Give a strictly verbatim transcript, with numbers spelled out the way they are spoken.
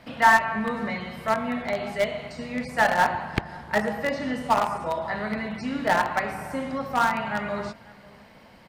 that movement from your exit to your setup as efficient as possible, and we're going to do that by simplifying our motion.